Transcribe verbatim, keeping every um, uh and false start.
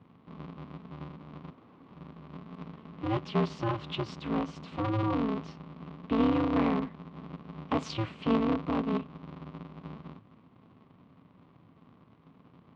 Let yourself just rest for a moment, being aware as you feel your body.